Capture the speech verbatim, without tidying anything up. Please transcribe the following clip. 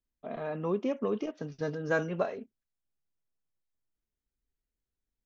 à, nối tiếp nối tiếp dần dần dần dần như vậy.